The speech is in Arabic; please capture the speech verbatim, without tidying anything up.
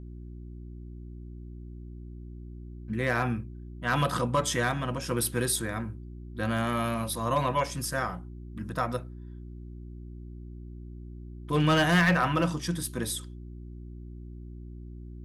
ليه يا عم؟ يا عم ما تخبطش يا عم، انا بشرب اسبريسو يا عم. ده انا سهران اربعة وعشرين ساعة بالبتاع ده. طول ما انا قاعد عمال اخد شوت اسبريسو.